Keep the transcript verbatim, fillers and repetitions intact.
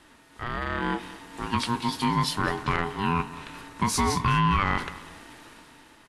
Uh, I guess we'll just do this right down here. This is a, uh,